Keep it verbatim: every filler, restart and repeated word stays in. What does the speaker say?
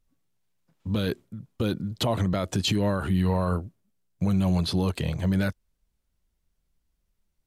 but but talking about that you are who you are when no one's looking. I mean, that